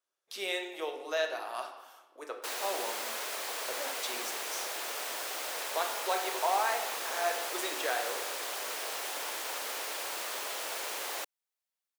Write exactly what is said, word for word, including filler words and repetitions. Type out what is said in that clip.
Begin your letter with a poem about Jesus. Like, like if I had, was in jail